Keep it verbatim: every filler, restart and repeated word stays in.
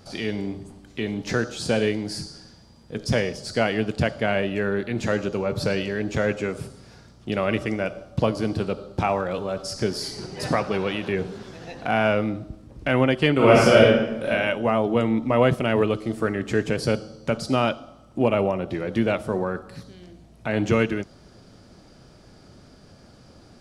In, in church settings, it's, hey, Scott, you're the tech guy, you're in charge of the website, you're in charge of, you know, anything that plugs into the power outlets, because it's probably what you do. Um, and when I came to Westside, uh, while when my wife and I were looking for a new church, I said, that's not what I want to do. I do that for work. I enjoy doing